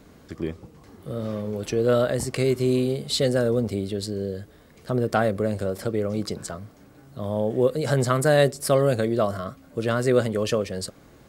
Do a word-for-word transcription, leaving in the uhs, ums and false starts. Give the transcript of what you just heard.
这个。呃，我觉得 S K T 现在的问题就是他们的打野 Blank 特别容易紧张，然后我很常在 Solo Rank 遇到他，我觉得他是一位很优秀的选手。